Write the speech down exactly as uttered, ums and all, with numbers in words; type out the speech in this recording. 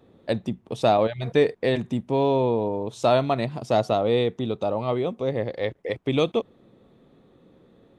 El tipo, o sea, obviamente el tipo sabe manejar, o sea, sabe pilotar un avión, pues es, es- es piloto.